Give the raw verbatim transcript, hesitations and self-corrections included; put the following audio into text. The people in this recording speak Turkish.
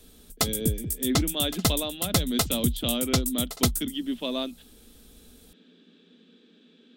Ee, Evrim Ağacı falan var ya mesela, o Çağrı, Mert Bakır gibi falan